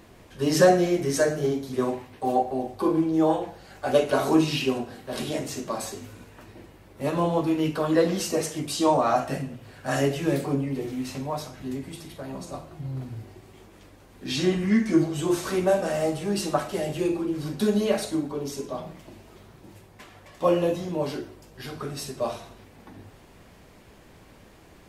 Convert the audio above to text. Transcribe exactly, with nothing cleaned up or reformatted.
Des années, des années qu'il est en, en, en communion avec la religion, rien ne s'est passé. Et à un moment donné, quand il a mis cette inscription à Athènes, à un Dieu inconnu, il a dit, c'est moi ça, j'ai vécu cette expérience-là. Mm. J'ai lu que vous offrez même à un Dieu, et c'est marqué un Dieu inconnu, vous donnez à ce que vous ne connaissez pas. Paul l'a dit, moi je ne connaissais pas.